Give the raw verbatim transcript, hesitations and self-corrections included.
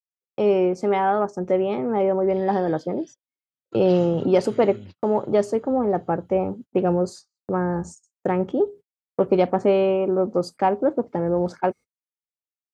eh, se me ha dado bastante bien, me ha ido muy bien en las evaluaciones. Eh, y ya superé, Mm, como, ya estoy como en la parte, digamos, más tranqui, porque ya pasé los dos cálculos, porque también vemos cálculos.